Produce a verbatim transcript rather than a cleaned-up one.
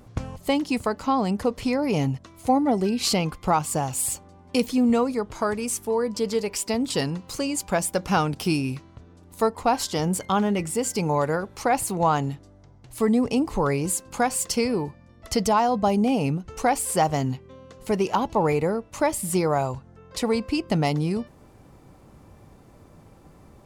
Thank you for calling Coperion, formerly Schenck Process. If you know your party's four-digit extension, please press the pound key. For questions on an existing order, press one. For new inquiries, press two. To dial by name, press seven. For the operator, press zero. To repeat the menu,